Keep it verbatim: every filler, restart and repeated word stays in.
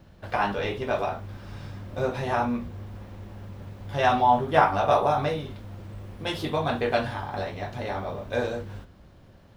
การตัวเองที่แบบว่าเออพยายามพยายามมองทุกอย่างแล้วแบบว่าไม่ไม่คิดว่ามันเป็นปัญหาอะไรเงี้ยพยายามแบบเออ